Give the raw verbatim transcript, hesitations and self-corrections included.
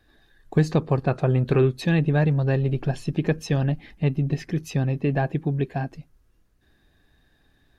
Questo ha portato all'introduzione di vari modelli di classificazione e di descrizione dei dati pubblicati.